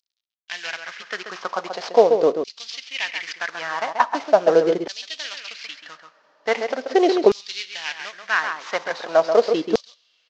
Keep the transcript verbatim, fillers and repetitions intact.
Allora approfitta di questo codice sconto, ti consentirà di risparmiare acquistandolo direttamente dal nostro sito. Per istruzioni su come utilizzarlo vai sempre sul nostro sito